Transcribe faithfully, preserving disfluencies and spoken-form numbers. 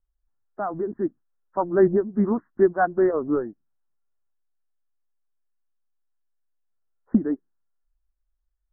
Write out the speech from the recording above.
Tạo miễn dịch, phòng lây nhiễm virus viêm gan B ở người. Chỉ định.